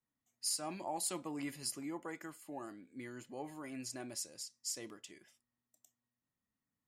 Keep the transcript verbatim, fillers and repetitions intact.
Some also believe his Leobreaker form mirrors Wolverine's nemesis, Sabretooth.